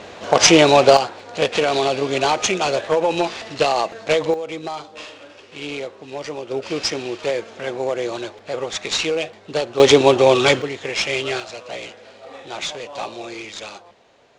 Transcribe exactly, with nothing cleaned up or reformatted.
počinjemo da tretiramo na drugi način, a da probamo da pregovorima i ako možemo da uključimo u te pregovore i one evropske sile, da dođemo do najboljih rešenja za taj naš svet tamo i za